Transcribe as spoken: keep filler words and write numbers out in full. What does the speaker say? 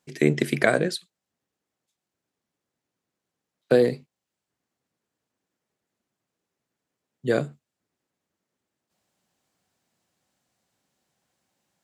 identificar eso. Sí, ya.